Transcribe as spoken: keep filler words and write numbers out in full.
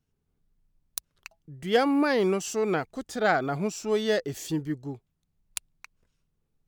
Dua mman no so na kotere a n'ahosuo yɛ efi bi gu.